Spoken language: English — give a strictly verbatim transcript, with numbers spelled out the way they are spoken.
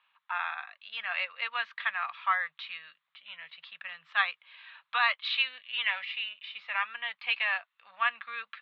uh, you know, it, it was kind of hard to, to, you know, to keep it in sight. But she, you know, she, she said, I'm going to take a one group